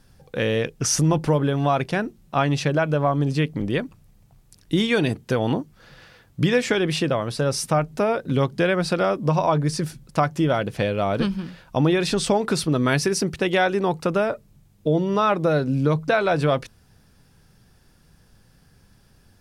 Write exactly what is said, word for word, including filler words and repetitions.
e, ısınma problemi varken aynı şeyler devam edecek mi diye. İyi yönetti onu. Bir de şöyle bir şey de var. Mesela startta Leclerc'e mesela daha agresif taktiği verdi Ferrari. Hı hı. Ama yarışın son kısmında Mercedes'in pite geldiği noktada onlar da Leclerc'le acaba